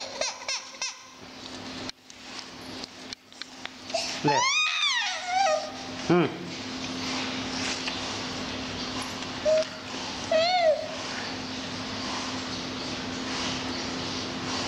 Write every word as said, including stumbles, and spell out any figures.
ले हम्म